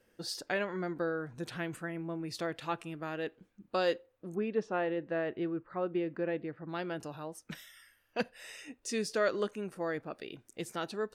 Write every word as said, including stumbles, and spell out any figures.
I don't remember the time frame when we started talking about it, but we decided that it would probably be a good idea for my mental health to start looking for a puppy. It's not to replace